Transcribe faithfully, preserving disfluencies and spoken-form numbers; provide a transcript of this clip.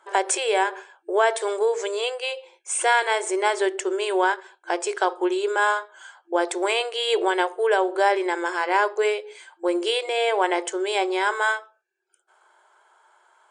patia watu nguvu nyingi sana zinazotumiwa katika kulima. Watu wengi wanakula ugali na maharagwe, wengine wanatumia nyama.